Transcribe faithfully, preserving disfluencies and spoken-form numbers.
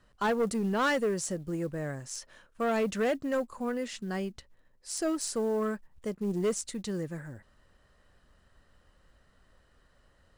I will do neither, said Bleoberis, for I dread no Cornish knight so sore that me list to deliver her.